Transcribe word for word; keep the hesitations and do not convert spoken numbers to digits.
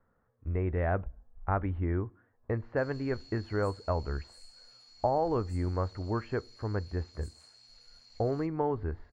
Nadab, Abihu, and seventy of Israel's elders. All of you must worship from a distance. Only Moses